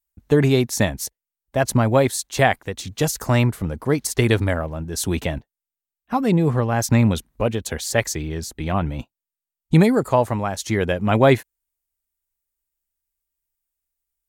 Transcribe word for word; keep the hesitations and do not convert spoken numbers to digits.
thirty-eight cents. That's my wife's check that she just claimed from the great state of Maryland this weekend. How they knew her last name was Budgets Are Sexy is beyond me. You may recall from last year that my wife